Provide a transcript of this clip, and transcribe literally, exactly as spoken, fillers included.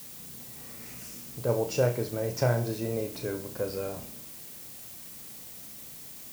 double check as many times as you need to, because uh,